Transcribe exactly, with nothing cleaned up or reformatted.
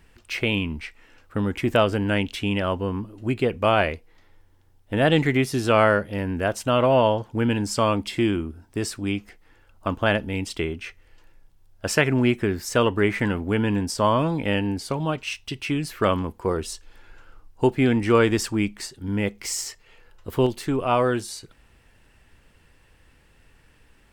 Change from her two thousand nineteen album We Get By. And that introduces our And That's Not All Women in Song two this week on Planet Mainstage. A second week of celebration of women in song, and so much to choose from, of course. Hope you enjoy this week's mix. A full two hours